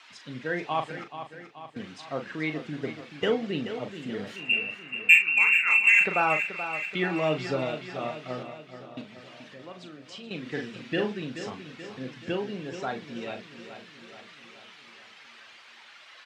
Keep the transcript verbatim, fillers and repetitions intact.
and very often offerings are created through the building of fear. Think about fear loves uh, uh, uh, it loves a routine because it's building something, and it's building this idea